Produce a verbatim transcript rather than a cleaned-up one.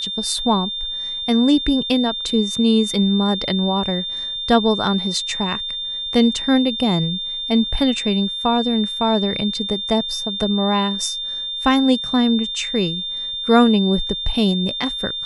edge of a swamp, and leaping in up to his knees in mud and water, doubled on his track, then turned again, and penetrating farther and farther into the depths of the morass, finally climbed a tree, groaning with the pain the effort